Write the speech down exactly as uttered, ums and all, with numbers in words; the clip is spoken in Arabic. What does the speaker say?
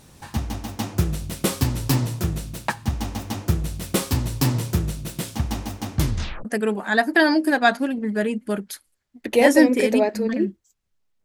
تجربة على فكرة، أنا ممكن أبعتهولك بالبريد برضه. بجد لازم ممكن تقريه تبعتولي؟